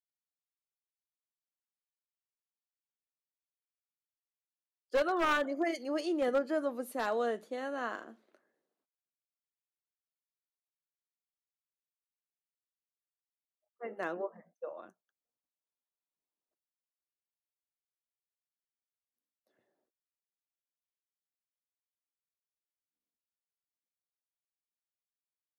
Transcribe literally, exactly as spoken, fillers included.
真的吗？你会你会一年都振作不起来？我的天呐！会难过很久啊。